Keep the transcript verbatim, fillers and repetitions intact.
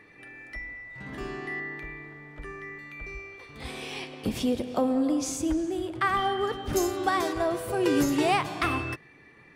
If you'd only seen me, I would prove my love for you, yeah. I